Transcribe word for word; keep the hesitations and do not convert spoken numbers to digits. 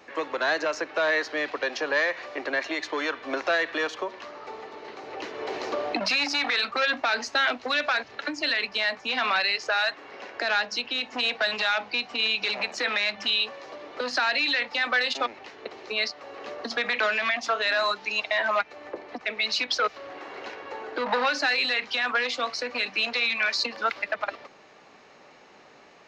Network बनाया जा सकता है, इसमें पोटेंशियल है, इंटरनेशनली एक्सपोजर मिलता है प्लेयर्स को? जी जी बिल्कुल, पाकिस्तान पूरे पाकिस्तान से लड़कियां थी हमारे साथ, कराची की थी, पंजाब की थी, गिलगित से मैं थी, तो सारी लड़कियां बड़े शौक करती हैं, उस पर भी टूर्नामेंट्स वगैरह होती हैं, हमारे चैम्पियनशिप्स होती हैं, तो बहुत सारी लड़कियां बड़े शौक से खेलती हैं इंटर यूनिवर्सिटीज वगैरह।